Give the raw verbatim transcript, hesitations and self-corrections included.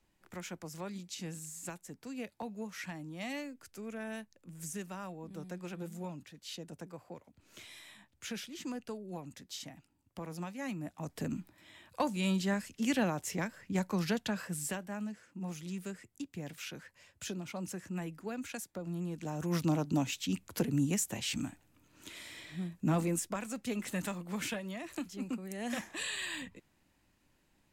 Proszę pozwolić, zacytuję ogłoszenie, które wzywało do tego, żeby włączyć się do tego chóru. Przyszliśmy tu łączyć się. Porozmawiajmy o tym, o więziach i relacjach jako rzeczach zadanych, możliwych i pierwszych, przynoszących najgłębsze spełnienie dla różnorodności, którymi jesteśmy. No więc bardzo piękne to ogłoszenie. Dziękuję.